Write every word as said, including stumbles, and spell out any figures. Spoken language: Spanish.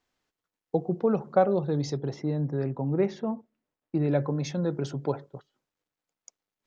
Ocupó los cargos de Vicepresidente del Congreso y de la Comisión de Presupuestos.